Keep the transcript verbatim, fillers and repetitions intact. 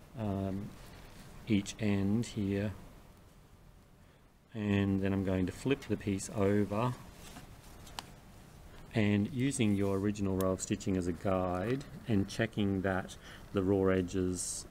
um, each end here, and then I'm going to flip the piece over, and using your original row of stitching as a guide and checking that the raw edges